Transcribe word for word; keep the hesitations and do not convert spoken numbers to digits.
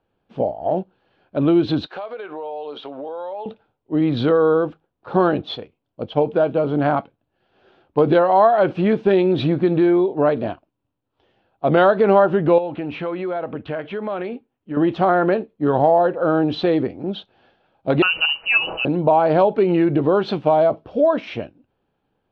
fall and lose its coveted role as a world reserve currency. Let's hope that doesn't happen. But there are a few things you can do right now. American Hartford Gold can show you how to protect your money, your retirement, your hard-earned savings, again, by helping you diversify a portion